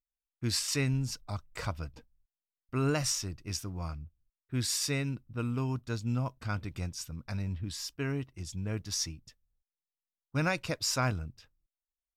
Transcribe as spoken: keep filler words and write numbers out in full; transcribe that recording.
whose sins are covered. Blessed is the one whose sin the Lord does not count against them, and in whose spirit is no deceit. When I kept silent,